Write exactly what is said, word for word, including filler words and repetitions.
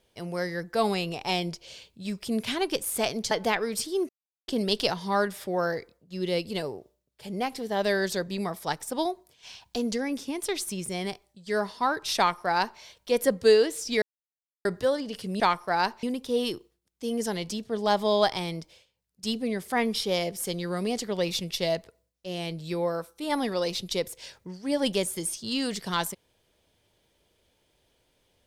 and where you're going, and you can kind of get set into that routine can make it hard for you to, you know, connect with others or be more flexible. And during Cancer season, your heart chakra gets a boost, your ability to communicate, chakra, communicate things on a deeper level and deepen your friendships and your romantic relationship and your family relationships really gets this huge cosmic